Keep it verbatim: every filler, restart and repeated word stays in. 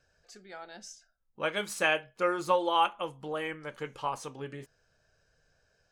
to be honest. Like I've said, there's a lot of blame that could possibly be